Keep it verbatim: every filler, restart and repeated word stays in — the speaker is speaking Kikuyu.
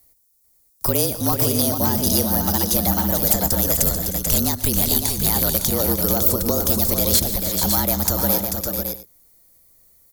Kure mwaka-inĩ wa ngiri ĩmwe magana kenda ma mĩrongo ĩtandatũ na ithatũ Kenya Premier League nĩ yathondekirwo rungu rwa Football Kenya Federation hamwe arĩa matongoretie